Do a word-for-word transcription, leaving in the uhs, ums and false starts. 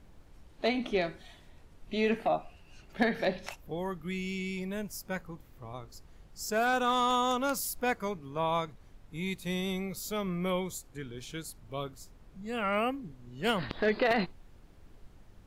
Thank you. Beautiful. Perfect. Four green and speckled frogs sat on a speckled log, eating some most delicious bugs. Yum, yum. Okay.